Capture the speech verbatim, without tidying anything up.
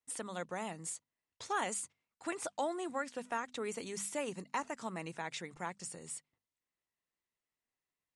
similar brands. Plus, Quince only works with factories that use safe and ethical manufacturing practices.